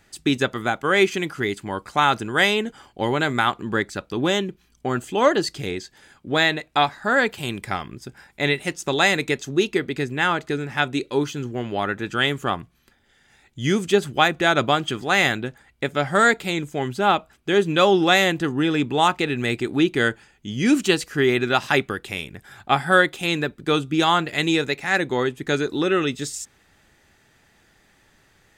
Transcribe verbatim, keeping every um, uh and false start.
speeds up evaporation and creates more clouds and rain, or when a mountain breaks up the wind, or in Florida's case, when a hurricane comes and it hits the land, it gets weaker because now it doesn't have the ocean's warm water to drain from. You've just wiped out a bunch of land. If a hurricane forms up, there's no land to really block it and make it weaker. You've just created a hypercane, a hurricane that goes beyond any of the categories because it literally just